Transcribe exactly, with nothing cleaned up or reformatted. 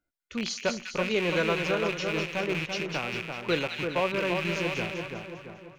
Twista proviene dalla zona occidentale di Chicago, quella più povera e disagiata.